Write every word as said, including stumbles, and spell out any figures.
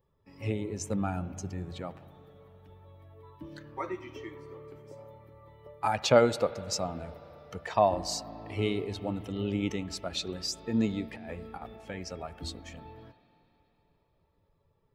He is the man to do the job. Why did you choose Doctor Fasano? I chose Doctor Fasano because he is one of the leading specialists in the U K at phaser liposuction.